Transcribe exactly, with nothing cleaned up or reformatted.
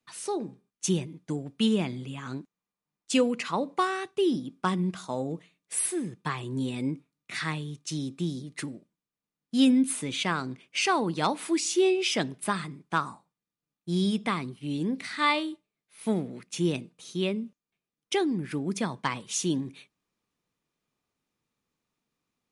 宋监督汴梁，九朝八帝班头，四百年开基地主。因此上邵尧夫先生赞道：一旦云开，复见天。正如教百姓